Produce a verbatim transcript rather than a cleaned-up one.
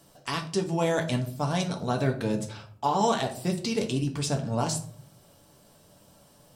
activewear, and fine leather goods, all at fifty to eighty percent less